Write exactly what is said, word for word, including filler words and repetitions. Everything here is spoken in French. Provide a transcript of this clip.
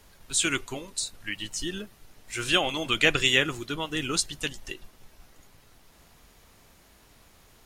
Monsieur le comte, lui dit-il, je viens au nom de Gabrielle vous demander l'hospitalité.